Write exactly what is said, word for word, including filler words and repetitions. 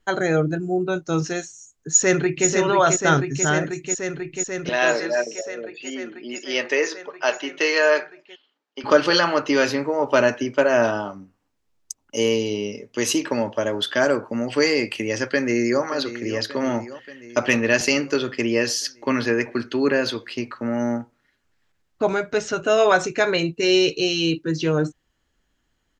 alrededor del mundo, entonces se enriquece uno bastante, se enriquece, se enriquece, se enriquece, claro, se enriquece, se enriquece, se enriquece. Y, y entonces a ti te... ¿Y cuál fue la motivación como para ti para, eh, pues sí, como para buscar, o cómo fue? ¿Querías aprender idiomas o querías como aprender acentos o querías conocer de culturas o qué? ¿Cómo? ¿Cómo empezó todo? Básicamente, eh, pues yo